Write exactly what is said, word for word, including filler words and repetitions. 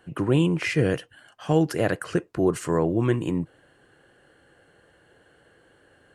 green shirt holds out a clipboard for a woman in